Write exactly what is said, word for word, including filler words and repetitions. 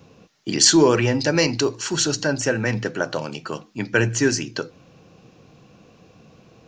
Il suo orientamento fu sostanzialmente platonico, impreziosito.